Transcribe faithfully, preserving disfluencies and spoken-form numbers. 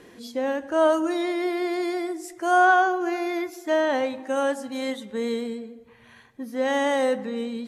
Siaka łyska, łyseńka zwierzby, żeby